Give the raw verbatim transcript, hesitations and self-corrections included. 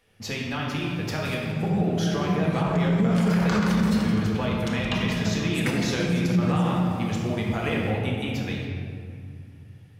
Team nineteen, Italian football striker Mario Balotelli, who has played for Manchester City and also Inter Milan. He was born in Palermo in Italy.